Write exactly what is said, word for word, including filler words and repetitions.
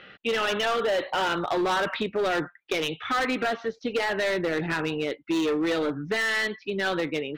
you know, I know that um, a lot of people are getting party buses together. They're having it be a real event. You know, they're getting